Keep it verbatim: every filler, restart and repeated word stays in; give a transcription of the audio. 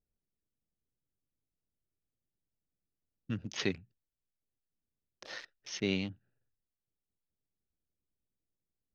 Ujú, sí, sí.